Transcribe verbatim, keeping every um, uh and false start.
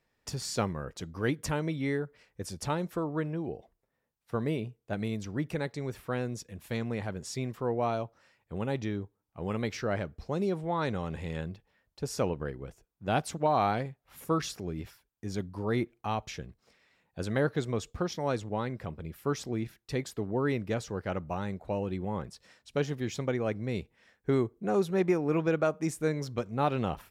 to summer. It's a great time of year. It's a time for renewal. For me, that means reconnecting with friends and family I haven't seen for a while. And when I do, I want to make sure I have plenty of wine on hand to celebrate with. That's why First Leaf is a great option. As America's most personalized wine company, First Leaf takes the worry and guesswork out of buying quality wines, especially if you're somebody like me who knows maybe a little bit about these things, but not enough.